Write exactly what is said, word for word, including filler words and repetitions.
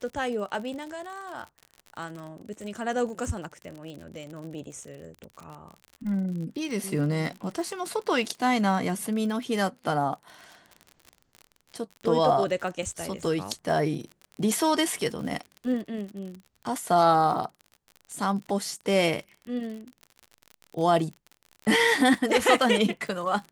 と太陽を浴びながらあの別に体を動かさなくてもいいのでのんびりするとか、うん、いいですよね。私も外行きたいな。休みの日だったらちょっどうというとこおは出かけしたいです外行か？きたい。理想ですけどね。うんうんうん朝散歩してうん終わりで外に行くのは